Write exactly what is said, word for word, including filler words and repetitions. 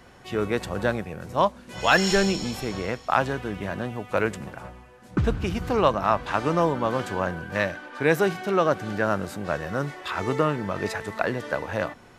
기억에 저장이 되면서 완전히 이 세계에 빠져들게 하는 효과를 줍니다. 특히 히틀러가 바그너 음악을 좋아했는데 그래서 히틀러가 등장하는 순간에는 바그너 음악이 자주 깔렸다고 해요.